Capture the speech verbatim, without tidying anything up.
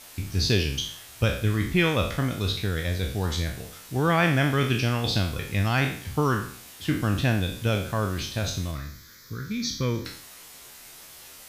decisions. But the repeal of permitless carry, as a for example, were I a member of the General Assembly and I heard Superintendent Doug Carter's testimony, where he spoke